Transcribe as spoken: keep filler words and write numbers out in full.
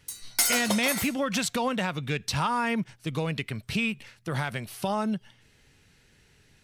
And man, people are just going to have a good time. They're going to compete. They're having fun.